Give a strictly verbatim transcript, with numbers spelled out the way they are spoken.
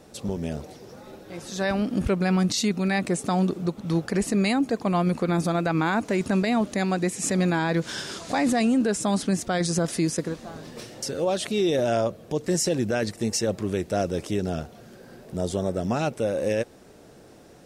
nesse momento. Isso já é um, um problema antigo, né? A questão do, do, do crescimento econômico na Zona da Mata e também é o tema desse seminário. Quais ainda são os principais desafios, secretário? Eu acho que a potencialidade que tem que ser aproveitada aqui na, na Zona da Mata é